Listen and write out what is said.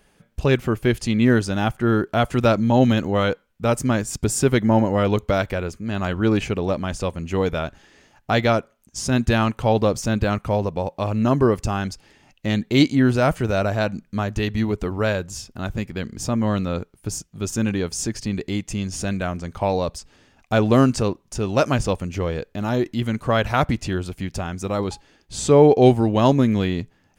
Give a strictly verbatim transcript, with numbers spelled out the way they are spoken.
played for fifteen years, and after after that moment where I, that's my specific moment where I look back at it as, man, I really should have let myself enjoy that. I got sent down, called up, sent down, called up a, a number of times. And eight years after that, I had my debut with the Reds. And I think they're somewhere in the vicinity of sixteen to eighteen send downs and call ups. I learned to to let myself enjoy it. And I even cried happy tears a few times that I was so overwhelmingly